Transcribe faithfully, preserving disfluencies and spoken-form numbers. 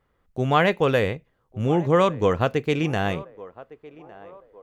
কুমাৰে কলে মোৰ ঘৰত গঢ়া টেকেলি নাই